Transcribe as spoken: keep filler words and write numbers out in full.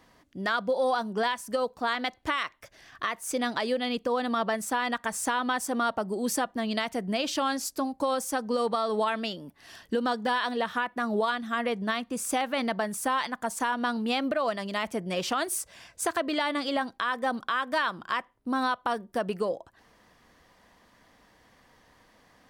Nabuo ang Glasgow Climate Pact at sinang-ayunan nito ng mga bansa na kasama sa mga pag-uusap ng United Nations tungkol sa global warming. Lumagda ang lahat ng one hundred ninety-seven na bansa na kasamang miyembro ng United Nations sa kabila ng ilang agam-agam at mga pagkabigo.